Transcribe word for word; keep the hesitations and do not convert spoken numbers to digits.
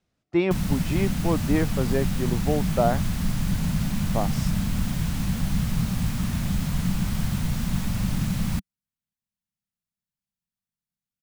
tempo de poder fazer aquilo voltar, faça.